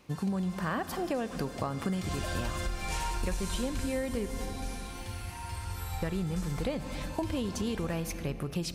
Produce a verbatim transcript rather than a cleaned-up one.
굿모닝 팝 삼 개월 구독권 보내드릴게요. 이렇게 지엠피얼 별이 있는 분들은 홈페이지 로라의 스크랩북 게시판